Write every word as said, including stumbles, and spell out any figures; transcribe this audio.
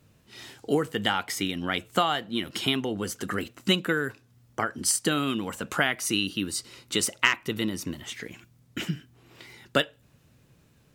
Orthodoxy and right thought, you know, Campbell was the great thinker. Barton Stone, orthopraxy, he was just active in his ministry. But